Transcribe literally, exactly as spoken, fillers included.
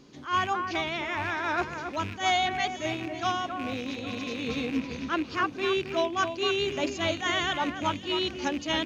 I don't care what they may think of me. I'm happy-go-lucky, they say that I'm plucky, content.